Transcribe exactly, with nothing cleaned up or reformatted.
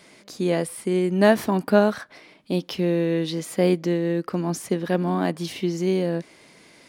qui est assez neuf encore et que j'essaye de commencer vraiment à diffuser, heu